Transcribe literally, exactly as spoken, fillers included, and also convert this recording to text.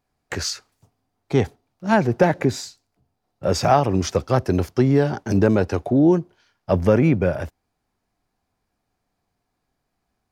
كيف؟ هذا تعكس أسعار المشتقات النفطية عندما تكون الضريبة